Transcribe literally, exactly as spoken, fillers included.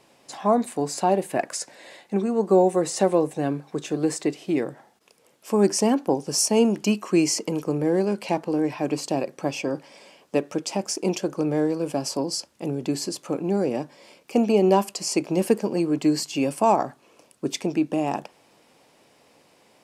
harmful side effects, and we will go over several of them which are listed here. For example, the same decrease in glomerular capillary hydrostatic pressure that protects intraglomerular vessels and reduces proteinuria can be enough to significantly reduce G F R, which can be bad.